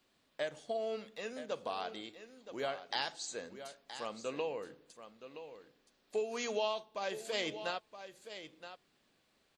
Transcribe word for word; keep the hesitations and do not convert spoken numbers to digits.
at home in the body, we are absent from the Lord. For we walk by faith, not by faith, not